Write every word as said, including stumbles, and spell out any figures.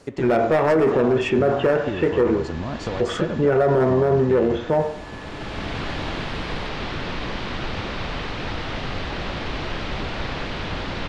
La parole est à Monsieur Mathias Fekalo, pour soutenir l'amendement numéro cent.